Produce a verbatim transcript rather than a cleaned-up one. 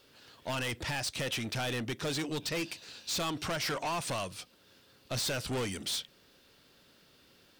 on a pass-catching tight end because it will take some pressure off of a Seth Williams.